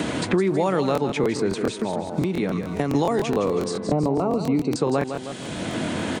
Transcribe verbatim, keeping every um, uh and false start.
Three water level choices for small, medium, and large loads, and allows you to select